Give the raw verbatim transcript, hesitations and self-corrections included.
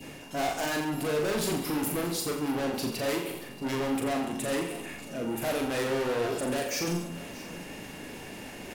Uh, and uh, those improvements that we want to take, we want to undertake, uh, we've had a mayoral election.